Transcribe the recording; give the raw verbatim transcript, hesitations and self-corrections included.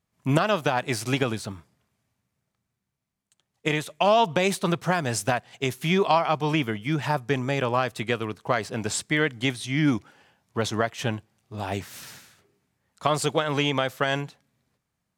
None of that is legalism. It is all based on the premise that if you are a believer, you have been made alive together with Christ, and the Spirit gives you resurrection life. Consequently, my friend,